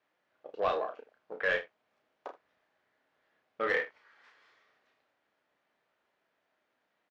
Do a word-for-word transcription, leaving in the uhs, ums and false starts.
apply logic, okay? Okay.